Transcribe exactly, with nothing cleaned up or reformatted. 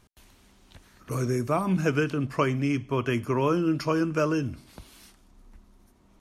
Roedd ei fam hefyd yn poeni bod ei groen yn troi yn felyn.